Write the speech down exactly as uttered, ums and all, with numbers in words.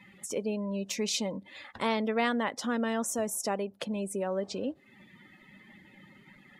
in nutrition. And around that time, I also studied kinesiology.